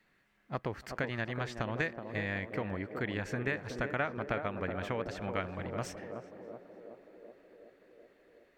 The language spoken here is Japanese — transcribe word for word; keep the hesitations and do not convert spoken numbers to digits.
あとふつかになりましたので、えー、今日もゆっくり休んで明日からまた頑張りましょう。私も頑張ります。